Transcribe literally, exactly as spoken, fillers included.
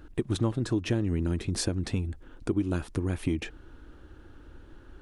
It was not until January nineteen seventeen that we left the refuge.